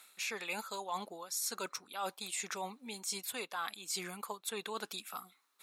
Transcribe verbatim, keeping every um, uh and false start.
是联合王国四个主要地区中面积最大以及人口最多的地方。